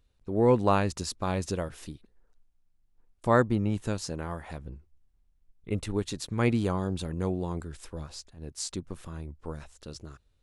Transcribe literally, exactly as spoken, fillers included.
The world lies despised at our feet, far beneath us and our heaven, into which its mighty arms are no longer thrust, and its stupefying breath does not